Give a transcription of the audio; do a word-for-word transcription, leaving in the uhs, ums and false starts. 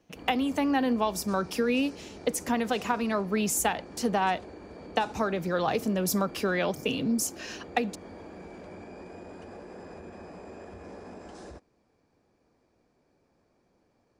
Anything that involves Mercury, it's kind of like having a reset to that that part of your life and those mercurial themes. I